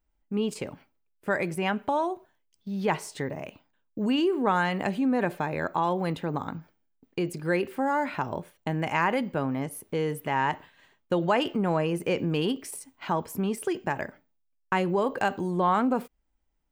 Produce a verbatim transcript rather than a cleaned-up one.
Me too. For example, yesterday, we run a humidifier all winter long. It's great for our health, and the added bonus is that the white noise it makes helps me sleep better. I woke up long before